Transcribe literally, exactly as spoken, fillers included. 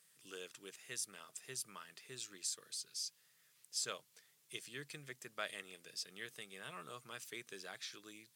lived with his mouth, his mind, his resources. So, if you're convicted by any of this and you're thinking, I don't know if my faith is actually